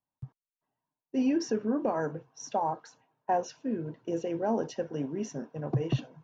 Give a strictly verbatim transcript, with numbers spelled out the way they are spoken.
The use of rhubarb stalks as food is a relatively recent innovation.